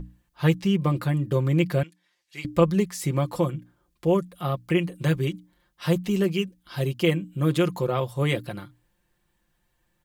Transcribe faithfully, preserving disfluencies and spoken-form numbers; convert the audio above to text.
ᱦᱟᱭᱛᱤ ᱵᱟᱝᱠᱷᱟᱱ Dominican republic ᱥᱤᱢᱟᱹ ᱠᱷᱚᱱ ᱯᱳᱨᱴᱼᱚᱼᱯᱨᱤᱱᱥ ᱫᱷᱟᱹᱵᱤᱡ ᱦᱟᱭᱛᱤ ᱞᱟᱹᱜᱤᱫ ᱦᱟᱨᱤᱠᱮᱱ ᱱᱚᱡᱚᱨ ᱠᱚᱨᱟᱣ ᱦᱳᱭ ᱟᱠᱟᱱᱟ ᱾